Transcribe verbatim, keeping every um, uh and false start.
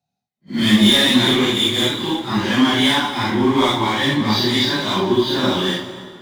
Mendiaren alboetik gertu Andre Maria Arburuakoaren baseliza eta gurutze daude.